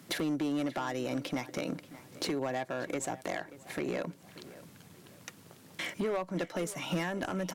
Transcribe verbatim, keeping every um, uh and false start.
between being in a body and connecting to whatever is up there for you. You're welcome to place a hand on the